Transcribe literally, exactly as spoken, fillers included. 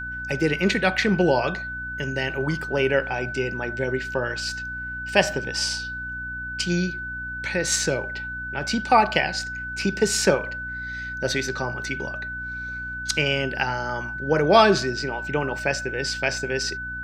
I did an introduction blog, and then a week later I did my very first Festivus T-pisode. Not T-podcast, T-pisode. That's what I used to call them on T-blog. And um, what it was is, you know, if you don't know Festivus, Festivus